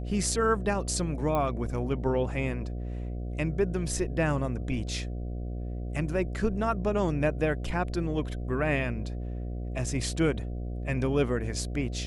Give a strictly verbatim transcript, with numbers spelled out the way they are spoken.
He served out some grog with a liberal hand, and bid them sit down on the beach. And they could not but own that their captain looked grand, as he stood and delivered his speech.